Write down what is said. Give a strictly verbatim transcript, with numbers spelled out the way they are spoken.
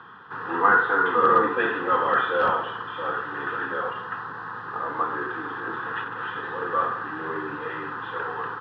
You might send me. Or are we thinking of ourselves besides anybody else? Uh, Monday or Tuesday. What about the U A D A and so on?